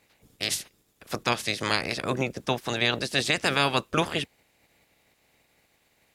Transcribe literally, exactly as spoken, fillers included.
is fantastisch, maar is ook niet de top van de wereld. Dus er zitten wel wat ploegjes